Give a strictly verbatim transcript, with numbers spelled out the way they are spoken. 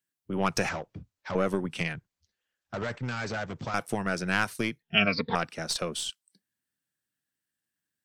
We want to help however we can. I recognize I have a platform as an athlete and as a podcast host.